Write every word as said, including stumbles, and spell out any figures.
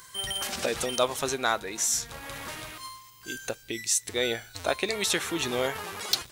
Tá, então não dá pra fazer nada, é isso. Eita, pega estranha. Tá aquele mister Food, não é?